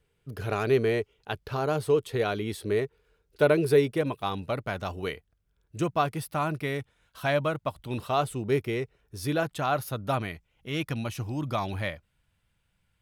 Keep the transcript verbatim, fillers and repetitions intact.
گھرانے میں اٹھارہ سو چھیالیس میں ترنگزئی کے مقام پر پیدا ہوئے جو پاکستان کے خیبر پختونخوا صوبے کے ضلع چارسدہ میں ایک مشہور گاؤں ہے۔